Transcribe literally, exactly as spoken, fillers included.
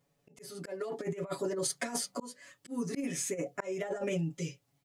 sus galopes debajo de los cascos, pudrirse airadamente.